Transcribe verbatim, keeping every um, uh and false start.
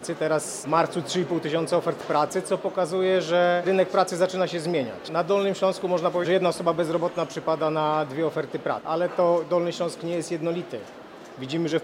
Teraz w marcu trzy i pół tysiąca ofert pracy, co pokazuje, że rynek pracy zaczyna się zmieniać. Na Dolnym Śląsku można powiedzieć, że jedna osoba bezrobotna przypada na dwie oferty pracy, ale to Dolny Śląsk nie jest jednolity. Widzimy, że w